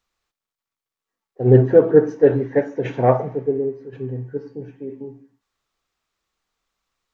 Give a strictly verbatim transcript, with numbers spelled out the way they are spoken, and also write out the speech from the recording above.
Damit verkürzt er die feste Straßenverbindung zwischen den Küstenstädten.